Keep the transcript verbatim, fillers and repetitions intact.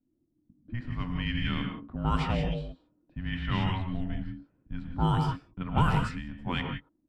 pieces of media, commercials, T V shows, movies, is birth an emergency. It's like